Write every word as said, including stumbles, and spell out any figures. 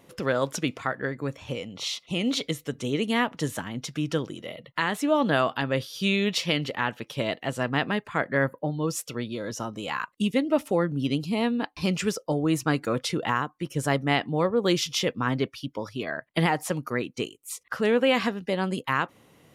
thrilled to be partnering with Hinge. Hinge is the dating app designed to be deleted. As you all know, I'm a huge Hinge advocate as I met my partner of almost three years on the app. Even before meeting him, Hinge was always my go-to app because I met more relationship-minded people here and had some great dates. Clearly, I haven't been on the app